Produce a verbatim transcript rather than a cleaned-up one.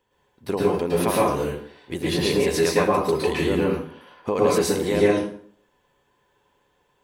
Droppen faller vid den kinesiska vattentortyren hördes en hjälp